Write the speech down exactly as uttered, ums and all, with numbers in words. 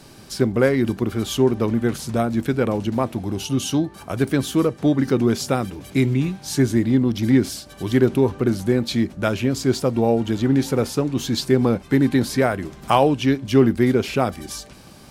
Assembleia do Professor da Universidade Federal de Mato Grosso do Sul, a Defensora Pública do Estado, Eni Cesarino Diniz, o diretor-presidente da Agência Estadual de Administração do Sistema Penitenciário, Aldia de Oliveira Chaves,